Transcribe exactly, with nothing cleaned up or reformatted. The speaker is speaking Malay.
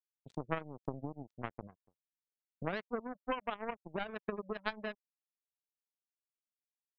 usahanya sendiri semata-mata. Mereka lupa bahawa segala kelebihan dan